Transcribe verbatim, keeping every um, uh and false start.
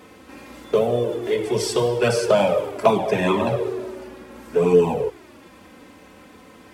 Então, em função dessa cautela do